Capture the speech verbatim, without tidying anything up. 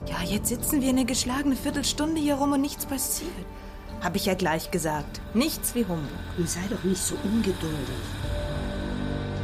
Ja, jetzt sitzen wir eine geschlagene Viertelstunde hier rum und nichts passiert. Habe ich ja gleich gesagt. Nichts wie Humbug. Sei doch nicht so ungeduldig.